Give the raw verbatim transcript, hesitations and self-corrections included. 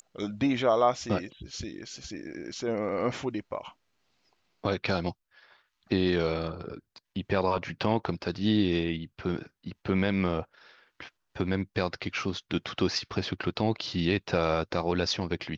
Euh, Déjà là, Ouais, c'est c'est c'est c'est- c'est un, un faux départ. ouais, carrément. Et euh, il perdra du temps, comme tu as dit, et il peut, il peut même, euh, peut même perdre quelque chose de tout aussi précieux que le temps, qui est ta, ta relation avec lui.